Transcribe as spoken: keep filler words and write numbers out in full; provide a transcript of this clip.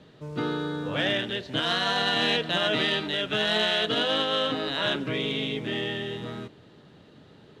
When it's night time in Nevada, I'm dreaming.